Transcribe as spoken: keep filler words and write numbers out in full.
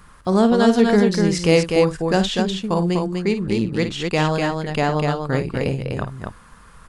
Eleven other Guernseys gave forth gushing, foaming, creamy, rich, gallant, gallant, great, great ale.